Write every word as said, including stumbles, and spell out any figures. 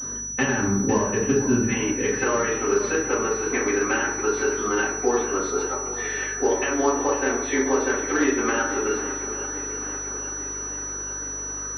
M, well, if this is the acceleration of the system, this is going to be the mass of the system, the net force in the system. Well, M one plus M two plus M three is the mass of the system.